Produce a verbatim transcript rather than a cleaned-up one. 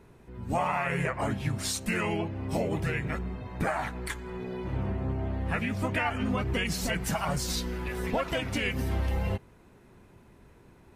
Why are you still holding back? Have you forgotten what they said to us? What they did?